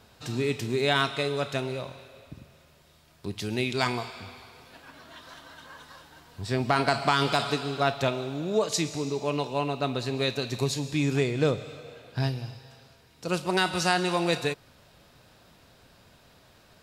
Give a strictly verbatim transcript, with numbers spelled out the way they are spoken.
duwe-duwe akeh kadang ya bojone ilang kok. Sing pangkat-pangkat iku kadang wek sibuk nduk kono-kono tambah sing wedok digo supire lho. Ha ya. Terus pengapesane wong wedok